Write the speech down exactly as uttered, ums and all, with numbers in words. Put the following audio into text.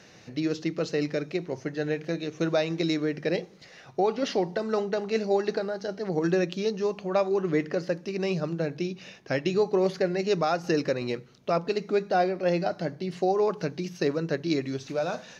D U S T पर cell करके profit generate करके फिर बाइंग के लिए वेट करें। और जो शॉर्ट टर्म लॉन्ग टर्म के लिए होल्ड करना चाहते हैं वो होल्ड रखिए, जो थोड़ा वो वेट कर सकती है कि नहीं हम थर्टी थर्टी को क्रॉस करने के बाद सेल करेंगे, तो आपके लिए क्विक टारगेट रहेगा थर्टी फोर और thirty seven thirty eight USD वाला,